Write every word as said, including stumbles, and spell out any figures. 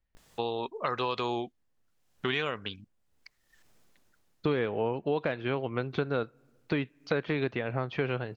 我耳朵都有点耳鸣。对，我我感觉我们真的对在这个点上确实很